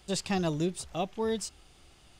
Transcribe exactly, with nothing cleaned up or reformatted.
just kind of loops upwards.